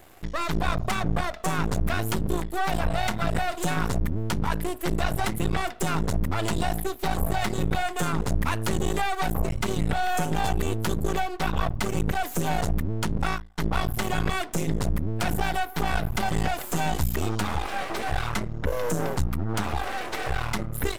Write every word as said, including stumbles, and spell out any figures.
Papa, papa, papa, casse tout quoi, y'a un malaria. A ti ti da sentimenta, ani lesu fese ni bena. A ti ni lewa si i e, no ni tukulamba application. Ah, I'm fina magi, esa le fa, feri le sensi. Si,